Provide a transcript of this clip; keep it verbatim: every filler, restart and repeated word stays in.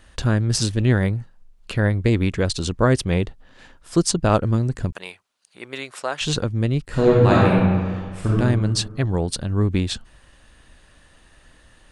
Time Missus Veneering, carrying baby dressed as a bridesmaid, flits about among the company, emitting flashes of many-colored lighting from diamonds, emeralds, and rubies.